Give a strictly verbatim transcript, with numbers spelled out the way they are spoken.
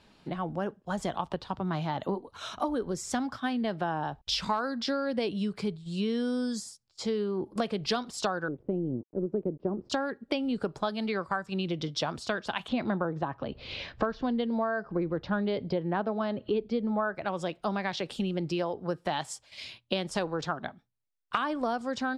Now, what was it off the top of my head? Oh, oh, it was some kind of a charger that you could use to, like a jump starter thing. It was like a jump start thing you could plug into your car if you needed to jump start. So I can't remember exactly. First one didn't work. We returned it, did another one. It didn't work. And I was like, oh my gosh, I can't even deal with this. And so returned them. I love return